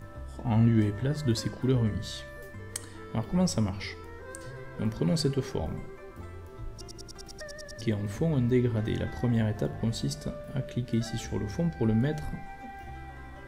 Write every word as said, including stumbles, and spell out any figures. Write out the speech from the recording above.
en lieu et place de ces couleurs unies. Alors comment ça marche? En prenant cette forme, qui est en fond un dégradé, la première étape consiste à cliquer ici sur le fond pour le mettre